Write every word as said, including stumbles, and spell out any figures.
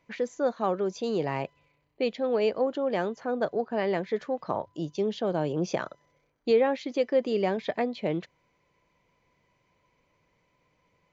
十四号入侵以来，被称为欧洲粮仓的乌克兰粮食出口已经受到影响，也让世界各地粮食安全